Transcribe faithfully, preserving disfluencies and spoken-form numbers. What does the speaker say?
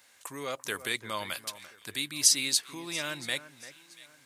Grew up their big moment. The B B C's Julian Meg...